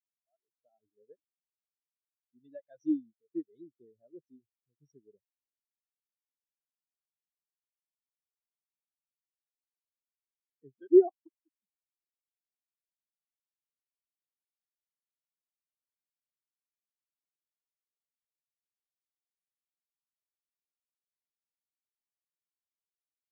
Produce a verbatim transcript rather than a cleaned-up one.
Ay, a ver, tiene ya casi, casi veinte, algo así, no estoy seguro. ¿En serio?